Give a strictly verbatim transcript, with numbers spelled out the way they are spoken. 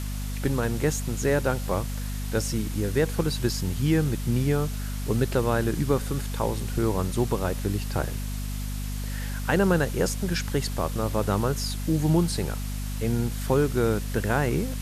Ich bin meinen Gästen sehr dankbar, dass sie ihr wertvolles Wissen hier mit mir und mittlerweile über fünftausend Hörern so bereitwillig teilen. Einer meiner ersten Gesprächspartner war damals Uwe Munzinger. In Folge drei